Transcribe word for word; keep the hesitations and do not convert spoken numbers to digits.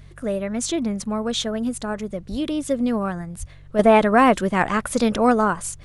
Later, Mister Dinsmore was showing his daughter the beauties of New Orleans, where they had arrived without accident or loss.